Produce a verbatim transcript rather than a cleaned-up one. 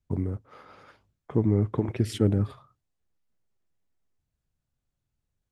comme, comme, comme questionnaire.